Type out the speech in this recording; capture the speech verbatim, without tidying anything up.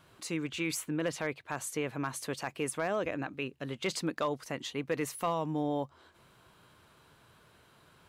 to reduce the military capacity of Hamas to attack Israel. Again, that'd be a legitimate goal potentially, but is far more